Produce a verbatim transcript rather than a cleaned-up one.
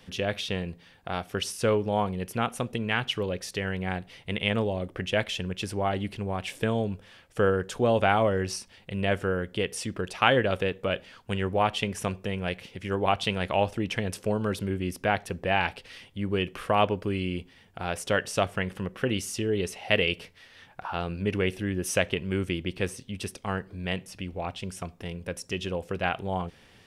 projection uh, for so long, and it's not something natural like staring at an analog projection, which is why you can watch film for twelve hours and never get super tired of it. But when you're watching something like, if you're watching like all three Transformers movies back to back, you would probably uh, start suffering from a pretty serious headache Um, midway through the second movie, because you just aren't meant to be watching something that's digital for that long.